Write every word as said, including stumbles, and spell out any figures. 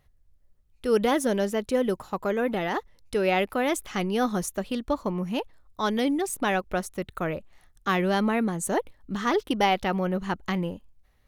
টোডা জনজাতীয় লোকসকলৰ দ্বাৰা তৈয়াৰ কৰা স্থানীয় হস্তশিল্পসমূহে অনন্য স্মাৰক প্ৰস্তুত কৰে আৰু আমাৰ মাজত ভাল কিবা এটা মনোভাৱ আনে।